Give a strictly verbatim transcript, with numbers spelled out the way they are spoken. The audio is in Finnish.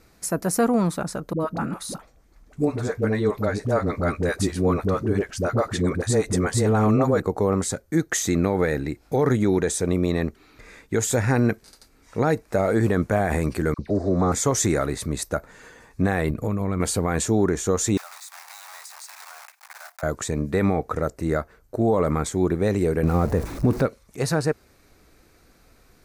tässä runsaassa tuotannossa. Punto Seppänen julkaisi Taakankantajat siis vuonna tuhatyhdeksänsataakaksikymmentäseitsemän. Siellä on novelikokoelmassa yksi novelli, Orjuudessa-niminen, jossa hän laittaa yhden päähenkilön puhumaan sosialismista. Näin on olemassa vain suuri sosialismi, viimeisen demokratia, kuoleman suuri veljeyden aate. Mutta Esa Seppänen